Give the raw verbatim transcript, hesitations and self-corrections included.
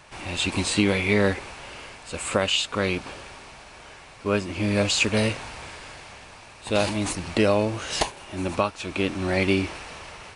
As you can see right here, it's a fresh scrape. It wasn't here yesterday, so that means the does and the bucks are getting ready